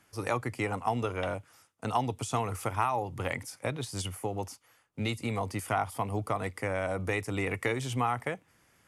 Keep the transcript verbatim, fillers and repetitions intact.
dat elke keer een, andere, een ander persoonlijk verhaal brengt. Hè? Dus het is bijvoorbeeld niet iemand die vraagt van hoe kan ik uh, beter leren keuzes maken.